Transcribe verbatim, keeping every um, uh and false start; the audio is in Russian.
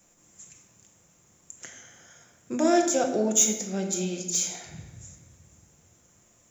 батя учит водить